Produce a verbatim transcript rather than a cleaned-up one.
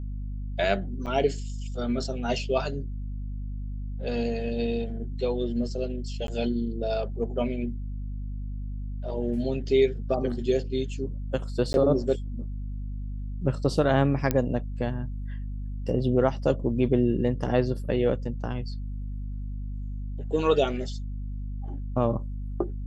آه، عارف، مثلا عايش لوحدي، آه، متجوز مثلا، شغال بروجرامينج او مونتير، بعمل فيديوهات ليوتيوب. ده باختصار بالنسبه لي. باختصار أهم حاجة إنك تعيش براحتك وتجيب اللي أنت عايزه في أي وقت أنت عايزه. اكون راضي عن نفسي. اه.